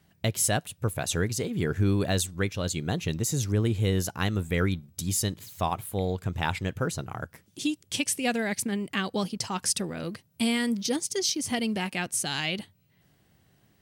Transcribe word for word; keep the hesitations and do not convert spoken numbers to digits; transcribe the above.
except Professor Xavier, who, as Rachel, as you mentioned, this is really his I'm a very decent, thoughtful, compassionate person arc. He kicks the other X-Men out while he talks to Rogue, and just as she's heading back outside,